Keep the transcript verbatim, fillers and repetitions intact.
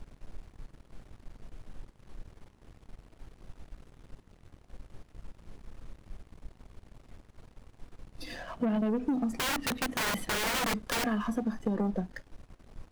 وعجبتني أصلا فكرة إن السواق بيختار على حسب اختياراتك.